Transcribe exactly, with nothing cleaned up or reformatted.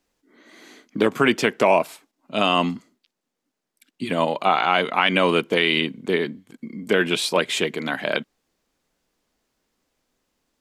They're pretty ticked off. Um, you know, I, I know that they, they, they're just like shaking their head.